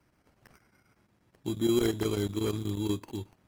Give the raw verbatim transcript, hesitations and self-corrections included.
Убивай давай главную лодку.